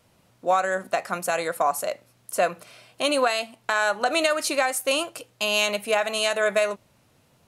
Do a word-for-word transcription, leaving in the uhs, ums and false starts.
water that comes out of your faucet. So anyway, uh, let me know what you guys think, and if you have any other available